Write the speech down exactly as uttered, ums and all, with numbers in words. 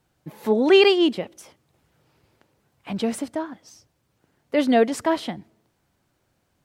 Flee to Egypt. And Joseph does. There's no discussion.